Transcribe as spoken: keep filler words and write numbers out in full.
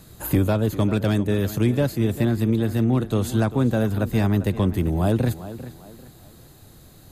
Ciudades completamente destruidas y decenas de miles de muertos. La cuenta desgraciadamente continúa. El res...